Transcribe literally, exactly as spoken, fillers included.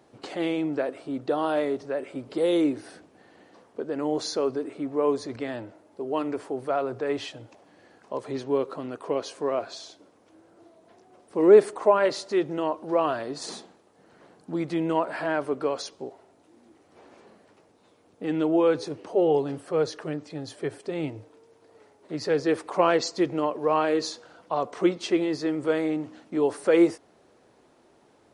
He came, that he died, that he gave, but then also that he rose again. The wonderful validation of his work on the cross for us. For if Christ did not rise, we do not have a gospel. In the words of Paul in First Corinthians fifteen, he says, if Christ did not rise, our preaching is in vain, your faith